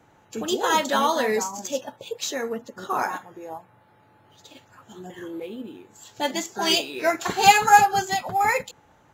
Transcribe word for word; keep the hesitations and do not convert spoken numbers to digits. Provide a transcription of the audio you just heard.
twenty-five dollars to take a picture with the car. We get a profile now. Ladies. But at this point, your camera wasn't working.